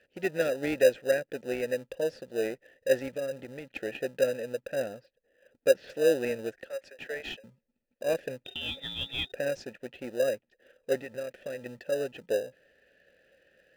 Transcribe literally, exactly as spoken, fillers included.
He did not read as rapidly and impulsively as Ivan Dmitritch had done in the past, but slowly and with concentration, often pausing on each passage which he liked or did not find intelligible.